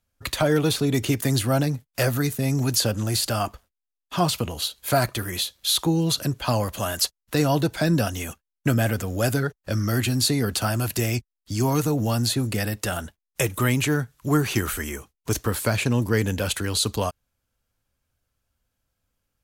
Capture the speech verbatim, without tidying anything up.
tirelessly to keep things running, everything would suddenly stop. Hospitals, factories, schools, and power plants, they all depend on you. No matter the weather, emergency, or time of day, you're the ones who get it done. At Grainger, we're here for you with professional-grade industrial supply.